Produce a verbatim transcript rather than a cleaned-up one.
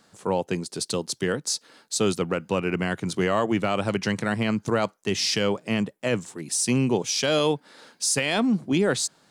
for all things distilled spirits. So as the red-blooded Americans we are, we vow to have a drink in our hand throughout this show and every single show. Sam, we are